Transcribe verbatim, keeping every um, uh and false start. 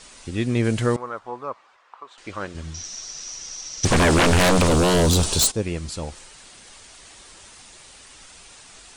He didn't even turn when I pulled up, close behind him. Then I ran hand to the wall as if to steady himself.